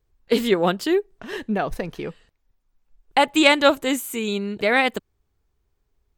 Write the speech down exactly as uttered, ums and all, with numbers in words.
If you want to. No, thank you. At the end of this scene, they're at the